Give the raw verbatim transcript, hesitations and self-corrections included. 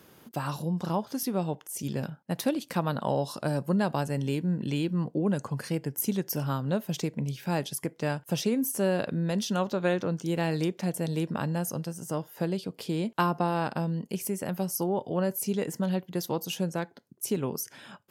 Warum braucht es überhaupt Ziele? Natürlich kann man auch äh, wunderbar sein Leben leben, ohne konkrete Ziele zu haben, ne? Versteht mich nicht falsch. Es gibt ja verschiedenste Menschen auf der Welt und jeder lebt halt sein Leben anders und das ist auch völlig okay. Aber ähm, ich sehe es einfach so, ohne Ziele ist man halt, wie das Wort so schön sagt, ziellos.